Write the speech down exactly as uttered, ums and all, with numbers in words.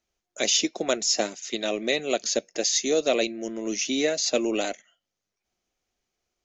Així començà, finalment, l'acceptació de la immunologia cel·lular.